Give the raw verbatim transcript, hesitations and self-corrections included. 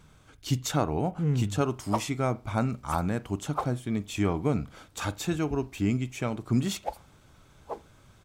기차로 음. 기차로 두 시간 반 안에 도착할 수 있는 지역은 자체적으로 비행기 취항도 금지시